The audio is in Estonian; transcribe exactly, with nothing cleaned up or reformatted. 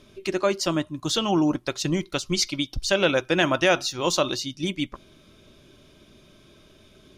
Riikide kaitseametniku sõnul uuritakse nüüd, kas miski viitab sellele, et Venemaa teadis või osalesid Liibi